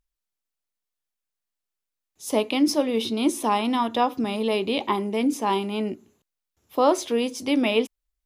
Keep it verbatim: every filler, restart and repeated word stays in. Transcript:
Second solution is sign out of mail I D and then sign in. First reach the mail